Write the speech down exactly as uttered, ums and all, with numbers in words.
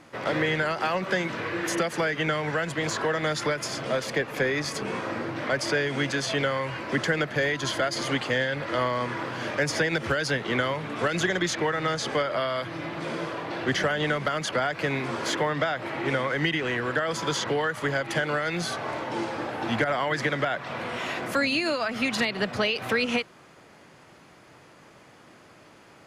I mean, I, I don't think stuff like, you know, runs being scored on us lets us get phased. I'd say we just, you know, we turn the page as fast as we can um, and stay in the present, you know. Runs are going to be scored on us, but uh, we try and, you know, bounce back and score them back, you know, immediately. Regardless of the score, if we have ten runs, you got to always get them back. For you, a huge night at the plate, three hits.